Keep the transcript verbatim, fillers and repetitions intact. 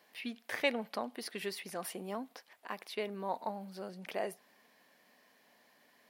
depuis très longtemps puisque je suis enseignante, actuellement dans une classe